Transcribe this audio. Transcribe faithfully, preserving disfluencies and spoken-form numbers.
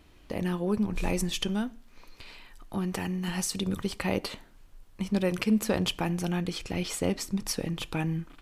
deiner ruhigen und leisen Stimme. Und dann hast du die Möglichkeit, nicht nur dein Kind zu entspannen, sondern dich gleich selbst mit zu entspannen.